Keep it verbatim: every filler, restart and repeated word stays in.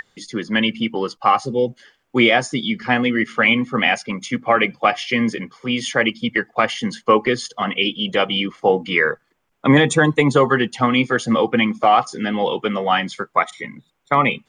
to as many people as possible. We ask that you kindly refrain from asking two-parted questions, and please try to keep your questions focused on A E W Full Gear. I'm going to turn things over to Tony for some opening thoughts, and then we'll open the lines for questions. Tony.